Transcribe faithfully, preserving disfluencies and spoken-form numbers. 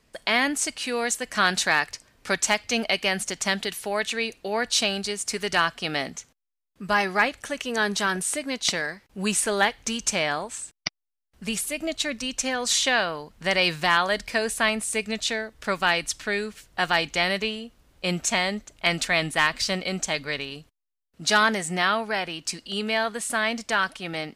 and secures the contract, protecting against attempted forgery or changes to the document. By right-clicking on John's signature, we select Details. The signature details show that a valid co-signed signature provides proof of identity, intent, and transaction integrity. John is now ready to email the signed document